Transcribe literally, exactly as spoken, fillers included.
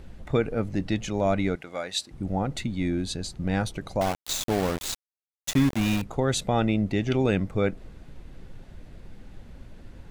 output of the digital audio device that you want to use as the master clock source to the corresponding digital input